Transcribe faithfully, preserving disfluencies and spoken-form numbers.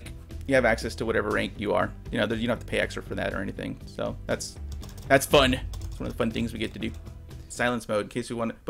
you have access to whatever rank you are. You know, you don't have to pay extra for that or anything. So that's that's fun. It's one of the fun things we get to do. Silence mode, in case we want to.